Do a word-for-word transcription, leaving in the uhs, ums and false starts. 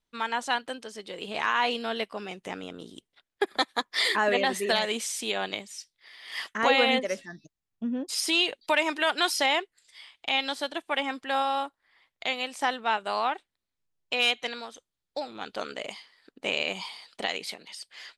Semana Santa, entonces yo dije, ay, no le comenté a mi amiguita A de ver, las dime. tradiciones. Ay, bueno, Pues interesante. Ujú. sí, por ejemplo, no sé, eh, nosotros, por ejemplo, en El Salvador eh, tenemos un montón de, de tradiciones.